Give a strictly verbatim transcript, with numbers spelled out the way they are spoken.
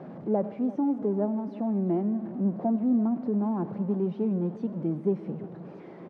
La puissance des inventions humaines nous conduit maintenant à privilégier une éthique des effets.